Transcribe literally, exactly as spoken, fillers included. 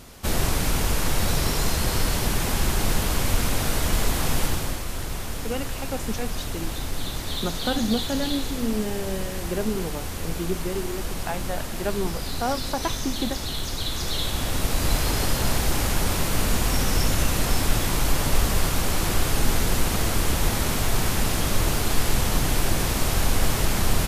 بالك في حاجه بس مش عايز تشتري. نفترض مثلا جراب من الغرب، انت جيت بالك دلوقتي مش عايزه جراب من الغرب، ففتحتي كده